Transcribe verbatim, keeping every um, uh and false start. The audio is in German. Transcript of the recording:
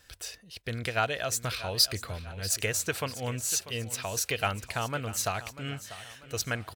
Ich bin gerade erst nach Haus gekommen, als Gäste von uns ins Haus gerannt kamen und sagten, dass mein